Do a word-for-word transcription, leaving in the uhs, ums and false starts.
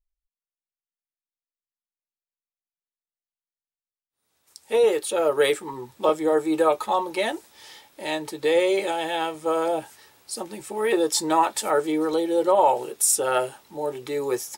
Hey, it's uh, Ray from love your R V dot com again, and today I have uh, something for you that's not R V related at all. It's uh, more to do with